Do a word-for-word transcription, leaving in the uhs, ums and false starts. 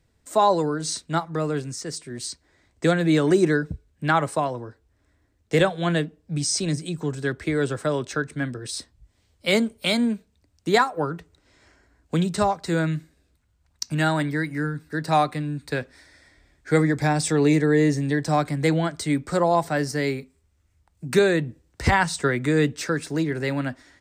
followers, not brothers and sisters. They want to be a leader, not a follower. They don't want to be seen as equal to their peers or fellow church members. In in the outward, when you talk to them, you know, and you're you're you're talking to whoever your pastor or leader is, and they're talking, they want to put off as a good pastor, a good church leader. They want to